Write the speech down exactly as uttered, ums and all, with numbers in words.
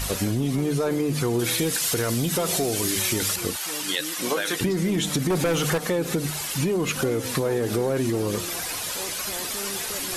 Не, не заметил эффект, прям никакого эффекта. Нет, не вот заметил. Тебе, видишь, тебе даже какая-то девушка твоя говорила.